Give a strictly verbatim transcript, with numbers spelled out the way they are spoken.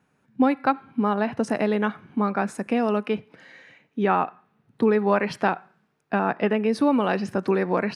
Moikka, mä oon Lehtosen Elina, mä oon kanssa geologi ja tulivuorista, etenkin suomalaisista tulivuorista